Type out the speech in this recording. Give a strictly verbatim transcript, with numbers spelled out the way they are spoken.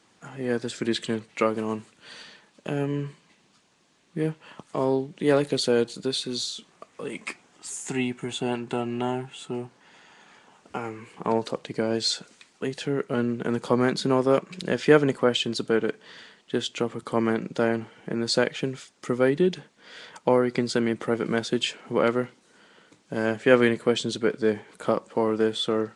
Oh, yeah, this video's kind of dragging on. Um, yeah, I'll, yeah, like I said, this is like three percent done now, so um, I'll talk to you guys later and in the comments and all that. If you have any questions about it, just drop a comment down in the section provided, or you can send me a private message or whatever. Uh, if you have any questions about the cup or this or